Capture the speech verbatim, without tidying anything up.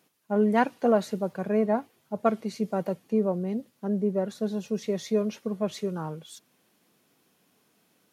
Al llarg de la seva carrera ha participat activament en diverses associacions professionals.